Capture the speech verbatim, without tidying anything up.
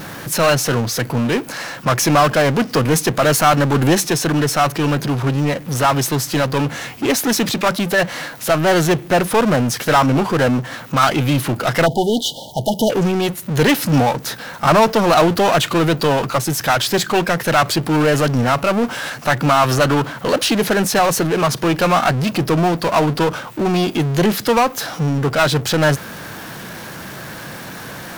celé sedm sekundy. Maximálka je buď to dvě stě padesát nebo dvě stě sedmdesát kilometrů v hodině v závislosti na tom, jestli si připlatíte za verzi Performance, která mimochodem má i výfuk a krapovič a také umí mít drift mod. Ano, tohle auto, ačkoliv je to klasická čtyřkolka, která připojuje zadní nápravu, tak má vzadu lepší diferenciál se dvěma spojkama a díky tomu to auto umí i driftovat, dokáže přenést